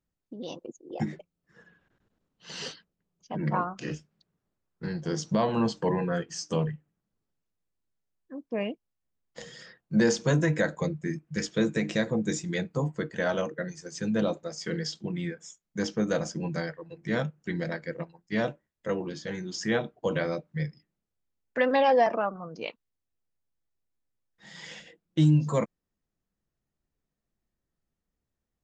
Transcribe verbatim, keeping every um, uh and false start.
Siguiente, siguiente. Se acaba. Ok, entonces vámonos por una de historia. Ok. Después de que aconte- después de qué acontecimiento fue creada la Organización de las Naciones Unidas, después de la Segunda Guerra Mundial, Primera Guerra Mundial, Revolución Industrial o la Edad Media. Primera Guerra Mundial. Incorrecto.